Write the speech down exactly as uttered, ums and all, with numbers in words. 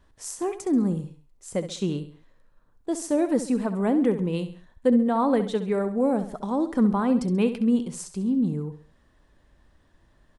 "Certainly," said she. "The service you have rendered me, the knowledge of your worth, all combine to make me esteem you."